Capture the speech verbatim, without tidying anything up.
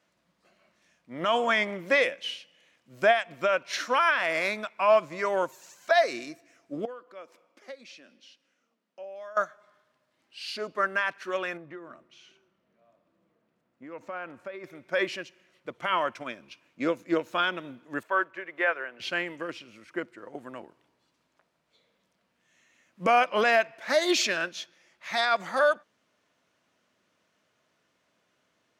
Knowing this, that the trying of your faith worketh patience or supernatural endurance. You'll find faith and patience, the power twins. You'll, you'll find them referred to together in the same verses of Scripture over and over. But let patience have her